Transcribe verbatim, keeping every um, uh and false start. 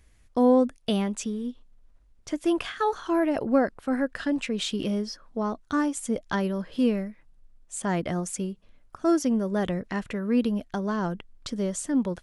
Old auntie, to think how hard at work for her country she is, while I sit idle here," sighed Elsie, closing the letter after reading it aloud to the assembled